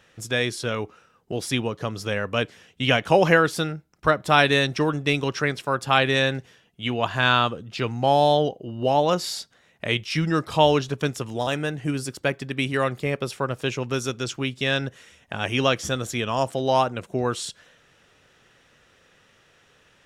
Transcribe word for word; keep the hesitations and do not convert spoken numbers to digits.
Wednesday, so we'll see what comes there. But you got Cole Harrison, prep tight end, Jordan Dingle, transfer tight end. You will have Jamal Wallace, a junior college defensive lineman who is expected to be here on campus for an official visit this weekend. Uh, he likes Tennessee an awful lot, and of course,